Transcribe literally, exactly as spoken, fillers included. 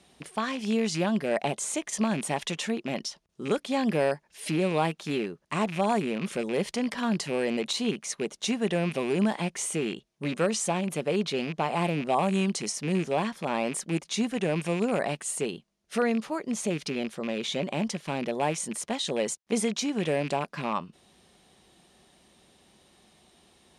Five years younger at six months after treatment. Look younger, feel like you. Add volume for lift and contour in the cheeks with Juvederm Voluma X C. Reverse signs of aging by adding volume to smooth laugh lines with Juvederm Volure X C. For important safety information and to find a licensed specialist, visit Juvederm dot com.